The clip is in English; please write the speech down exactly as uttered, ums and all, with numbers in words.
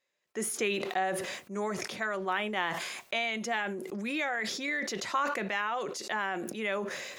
the state of North Carolina. And um, we are here to talk about, um, you know,